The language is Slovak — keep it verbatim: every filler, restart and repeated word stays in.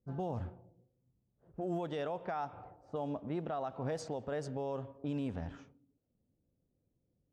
zbor. V úvode roka som vybral ako heslo pre zbor iný verš.